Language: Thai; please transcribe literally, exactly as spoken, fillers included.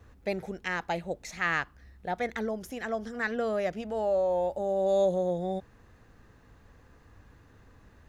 เป็นคุณอาไปหกฉากแล้วเป็นอารมณ์ซีนอารมณ์ทั้งนั้นเลยอ่ะพี่โบโอ้โห